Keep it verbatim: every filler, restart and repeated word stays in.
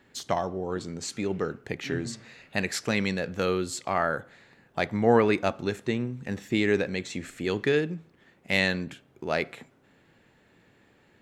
Star Wars and the Spielberg pictures, mm-hmm. and exclaiming that those are like morally uplifting and theater that makes you feel good, and like